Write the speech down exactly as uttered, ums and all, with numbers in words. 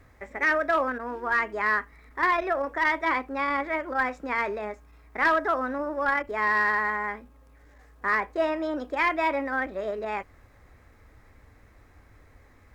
Раудону вагя, Алюка затня жеглосня лес, Раудону вагя, а теменьки обернули лек.